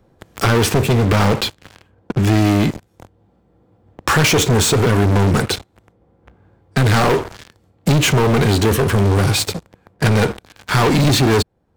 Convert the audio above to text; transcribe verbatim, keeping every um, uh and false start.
I was thinking about the preciousness of every moment and how each moment is different from the rest, and that how easy it is